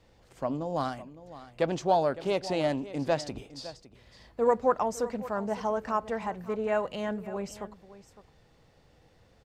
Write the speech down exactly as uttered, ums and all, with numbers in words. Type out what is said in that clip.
From the line, Kevin Schwaller, K X A N investigates. The report also confirmed the helicopter had video and voice recording.